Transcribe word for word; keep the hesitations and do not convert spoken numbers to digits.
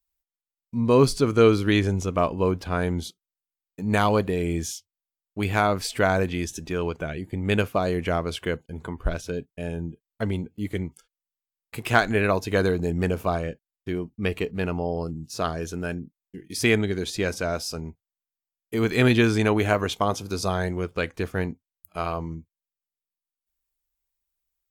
most of those reasons about load times nowadays, we have strategies to deal with that. You can minify your JavaScript and compress it. And I mean, you can concatenate it all together and then minify it to make it minimal in size. And then you see them, look at their C S S. And it, with images, you know, we have responsive design with like different, um,